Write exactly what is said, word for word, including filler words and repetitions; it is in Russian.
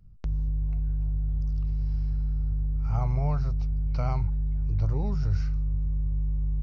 а может там дружишь